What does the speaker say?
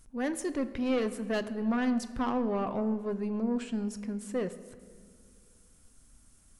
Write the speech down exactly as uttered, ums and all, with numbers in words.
Whence it appears that the mind's power over the emotions consists.